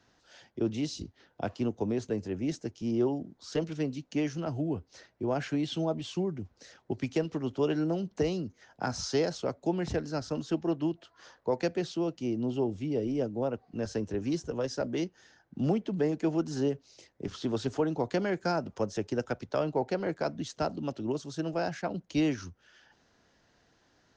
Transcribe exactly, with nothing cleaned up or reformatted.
Eu disse aqui no começo da entrevista que eu sempre vendi queijo na rua. Eu acho isso um absurdo. O pequeno produtor ele não tem acesso à comercialização do seu produto. Qualquer pessoa que nos ouvir aí agora nessa entrevista vai saber muito bem o que eu vou dizer. Se você for em qualquer mercado, pode ser aqui da capital, em qualquer mercado do estado do Mato Grosso, você não vai achar um queijo